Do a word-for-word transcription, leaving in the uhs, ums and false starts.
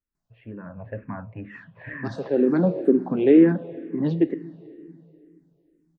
ماشي، لا انا شايف ما عديش. اصل خلي بالك في الكليه نسبه